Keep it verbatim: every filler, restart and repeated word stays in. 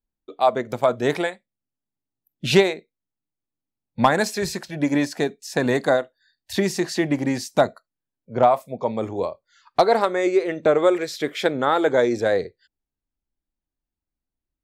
आप एक दफा देख लें, ये माइनस थ्री सिक्सटी डिग्रीज के से लेकर थ्री सिक्सटी डिग्रीज तक ग्राफ मुकम्मल हुआ। अगर हमें ये इंटरवल रिस्ट्रिक्शन ना लगाई जाए